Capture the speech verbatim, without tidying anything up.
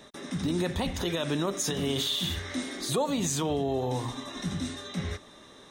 Den Gepäckträger benutze ich sowieso.